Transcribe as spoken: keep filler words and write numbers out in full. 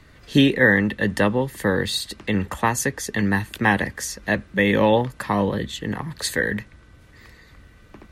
He earned a double first in Classics and Mathematics at Balliol College in Oxford.